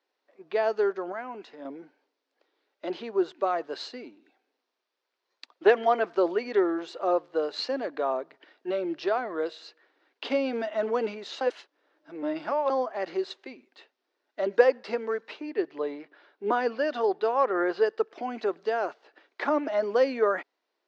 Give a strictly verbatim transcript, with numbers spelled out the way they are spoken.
gathered around him, and he was by the sea. Then one of the leaders of the synagogue, named Jairus, came, and when he saw him, he fell at his feet and begged him repeatedly, "My little daughter is at the point of death. Come and lay your